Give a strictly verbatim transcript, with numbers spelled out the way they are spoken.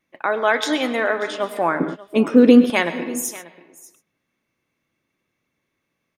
are largely in their original form, including canopies.